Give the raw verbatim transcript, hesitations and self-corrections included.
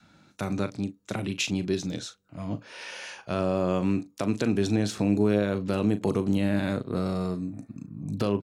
standardní tradiční biznis. No. Tam ten biznis funguje velmi podobně.